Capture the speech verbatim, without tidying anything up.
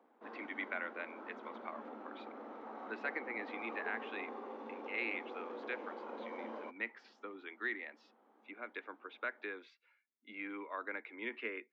the team to be better than its most powerful person. The second thing is you need to actually engage those differences. You need to mix those ingredients. If you have different perspectives, you are going to communicate